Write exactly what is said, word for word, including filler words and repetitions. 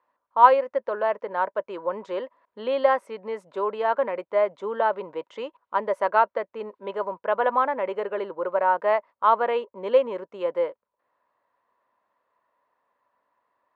ஆயிரத்து தொள்ளாயிரத்து நாற்பத்தி ஒன்றில் லீலா சிட்னிஸ் ஜோடியாக நடித்த ஜூலாவின் வெற்றி அந்த சகாப்தத்தின் மிகவும் பிரபலமான நடிகர்களில் ஒருவராக அவரை நிலைநிறுத்தியது.